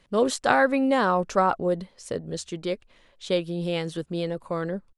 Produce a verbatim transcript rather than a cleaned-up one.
"No starving now, Trotwood," said Mister Dick, shaking hands with me in a corner.